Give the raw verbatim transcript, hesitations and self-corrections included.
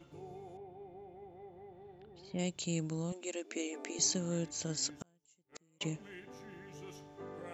всякие блогеры переписываются с а четыре